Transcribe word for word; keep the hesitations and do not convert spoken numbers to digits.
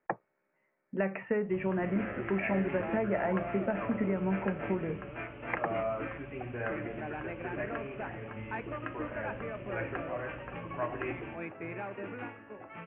L'accès des journalistes au champ de bataille a été particulièrement contrôlé.